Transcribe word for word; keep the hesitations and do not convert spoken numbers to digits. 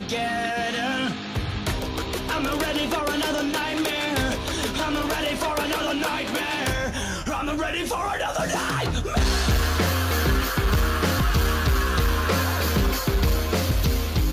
together. I'm not ready for another nightmare. I'm not ready for another nightmare. I'm not ready for another nightmare.